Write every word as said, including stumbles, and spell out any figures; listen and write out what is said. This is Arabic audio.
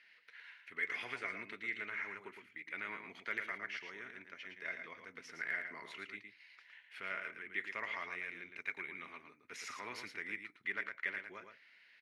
فبقيت احافظ على النقطه دي، اللي انا احاول اكل في البيت. انا مختلف عنك شويه، انت عشان انت قاعد لوحدك، بس انا قاعد مع اسرتي، فبيقترحوا عليا اللي انت تاكل ايه النهارده. بس خلاص انت جيت جيلك جالك وقت